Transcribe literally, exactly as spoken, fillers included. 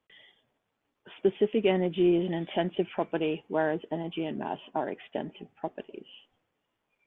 Specific energy is an intensive property, whereas energy and mass are extensive properties.